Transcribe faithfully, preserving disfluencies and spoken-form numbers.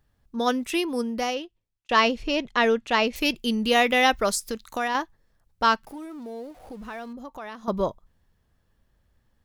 মন্ত্ৰী মুণ্ডাই ট্ৰাইফেড আৰু ট্ৰাইফেড ইণ্ডিয়াৰ দ্বাৰা প্ৰস্তুত কৰা পাকুৰ মৌও শুভাৰম্ভ কৰা হ'ব।